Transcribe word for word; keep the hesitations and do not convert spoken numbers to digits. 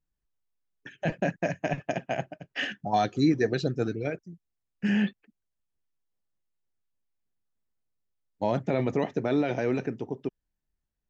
ما هو اكيد يا باشا انت دلوقتي. ما هو انت لما تروح تبلغ هيقول لك انتوا كنتوا